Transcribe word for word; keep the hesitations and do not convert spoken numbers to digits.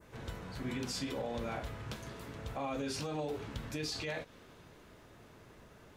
So we can see all of that. Uh, this little diskette